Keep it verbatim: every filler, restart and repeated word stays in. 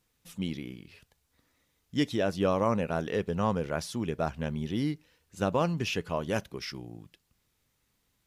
می‌ریخت. یکی از یاران قلعه به نام رسول بهنمیری زبان به شکایت گشود.